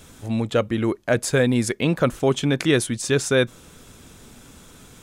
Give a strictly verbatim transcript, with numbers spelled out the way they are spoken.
Mojapelo Attorneys Incorporated. Unfortunately, as we just said,